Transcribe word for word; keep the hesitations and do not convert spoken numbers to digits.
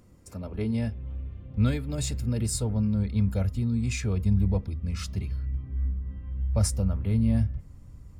становления, но и вносит в нарисованную им картину еще один любопытный штрих. Постановление